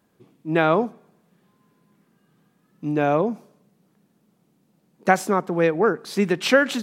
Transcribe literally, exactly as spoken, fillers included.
No. No. That's not the way it works. See, the church is